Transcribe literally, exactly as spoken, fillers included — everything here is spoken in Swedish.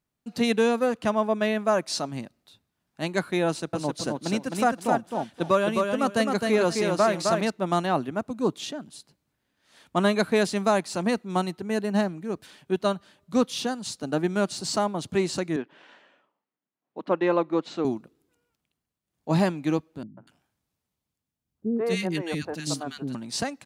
tid över kan man vara med i en verksamhet. Engagera sig på något sätt. Men inte tvärtom. Det börjar inte med att engagera sig i en verksamhet, men man är aldrig med på gudstjänst. Man engagerar sig i en verksamhet, men man är inte med i en hemgrupp. Utan gudstjänsten, där vi möts tillsammans, prisar Gud och tar del av Guds ord. Och hemgruppen. Det är Nya testamentet. Sen